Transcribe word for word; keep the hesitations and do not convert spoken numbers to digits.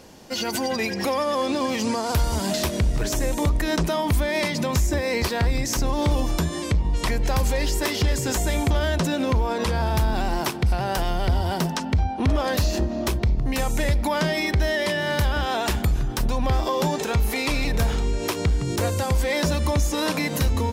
Já vou ligando nos mares. Percebo que talvez não seja isso, que talvez seja esse semblante no olhar, mas me apego à ideia de uma outra vida, pra talvez eu conseguir te